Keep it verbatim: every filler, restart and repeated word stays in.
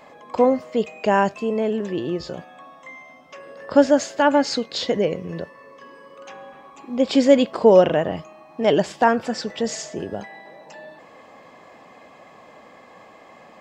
conficcati nel viso. Cosa stava succedendo? Decise di correre nella stanza successiva.